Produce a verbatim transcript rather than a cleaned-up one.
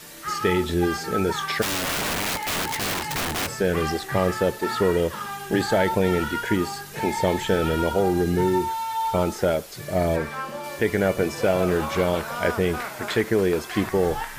stages in this trend is this concept of sort of recycling and decreased consumption, and the whole remove concept of picking up and selling your junk. I think particularly as people